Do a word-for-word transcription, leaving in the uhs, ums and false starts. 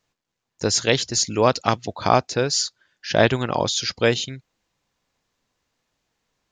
Das Recht des Lord Advocates, Scheidungen auszusprechen.